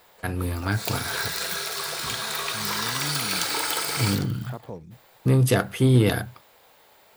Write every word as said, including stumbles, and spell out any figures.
การเมืองมากกว่าครับอืมครับผมเนื่องจากพี่อ่ะ